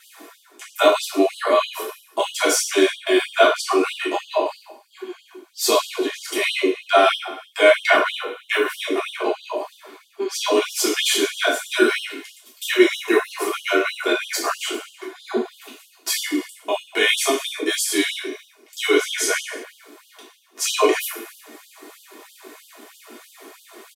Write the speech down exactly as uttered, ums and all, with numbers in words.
that was more of Old Testament, and that was under the law. So Jesus came, that that got rid of everything under the old law. So it's submission that's literally giving your work for the betterment of that next person. To obey something is to do as you say. So if